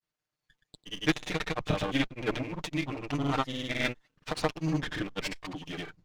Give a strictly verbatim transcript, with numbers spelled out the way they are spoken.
Die bisher kapitalisierten, ermutigen und unabhängigen, fast ungekümmerten Studie